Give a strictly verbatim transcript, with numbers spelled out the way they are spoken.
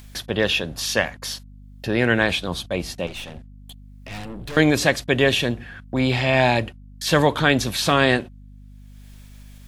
Expedition six to the International Space Station. And during this expedition, we had several kinds of science